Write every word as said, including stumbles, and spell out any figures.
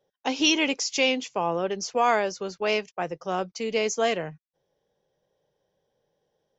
A heated exchange followed and Suarez was waived by the club two days later.